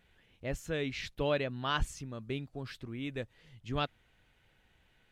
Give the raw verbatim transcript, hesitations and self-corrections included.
essa história máxima bem construída de uma